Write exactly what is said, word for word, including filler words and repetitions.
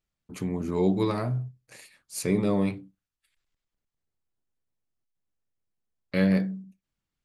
Último jogo lá, sei não, hein? É,